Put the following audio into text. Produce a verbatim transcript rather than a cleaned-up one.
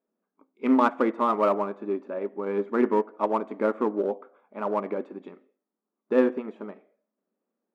in my free time, what I wanted to do today was read a book, I wanted to go for a walk, and I want to go to the gym. They're the things for me.